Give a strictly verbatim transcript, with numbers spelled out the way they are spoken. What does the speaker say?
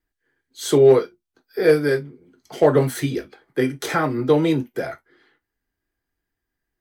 så eh, har de fel. Det kan de inte.